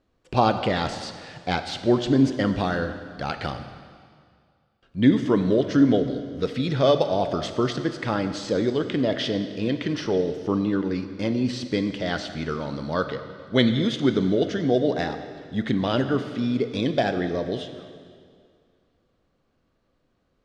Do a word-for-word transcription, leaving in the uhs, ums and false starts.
podcasts at sportsmans empire dot com. New from Moultrie Mobile, the Feed Hub offers first-of-its-kind cellular connection and control for nearly any spin cast feeder on the market. When used with the Moultrie Mobile app, you can monitor feed and battery levels,